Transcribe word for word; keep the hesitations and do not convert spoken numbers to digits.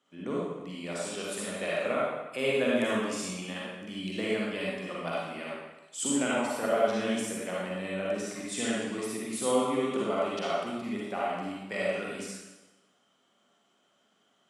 Bello di Associazione Terra e Damiano Pisine di Lega Ambiente Lombardia. Sulla nostra pagina Instagram e nella descrizione di questo episodio trovate già tutti i dettagli per iscrivervi.